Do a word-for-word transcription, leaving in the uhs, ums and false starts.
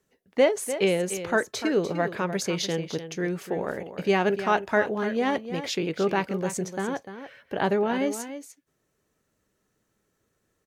This, this is, is part two, part two of our conversation, our conversation with Drew, with Drew Ford. Ford. If you haven't if you caught haven't part, part one yet, yet, make sure you go, sure back, you go and back and listen to that. that. But otherwise, otherwise